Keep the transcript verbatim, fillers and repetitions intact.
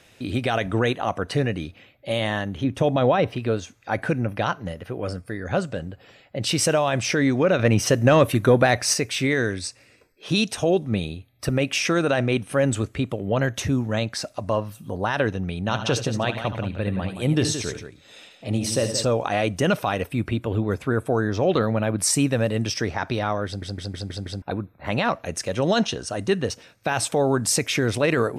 He got a great opportunity. And he told my wife, he goes, I couldn't have gotten it if it wasn't for your husband. And she said, oh, I'm sure you would have. And he said, no, if you go back six years, he told me to make sure that I made friends with people one or two ranks above the ladder than me, not, not just, just in my, my company, company, but in my, my industry. industry. And he, and he said, said, so I identified a few people who were three or four years older. And when I would see them at industry happy hours, and I would hang out. I'd schedule lunches. I did this. Fast forward six years later,